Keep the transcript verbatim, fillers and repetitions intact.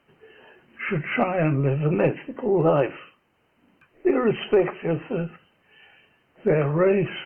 should try and live an ethical life, irrespective of their race,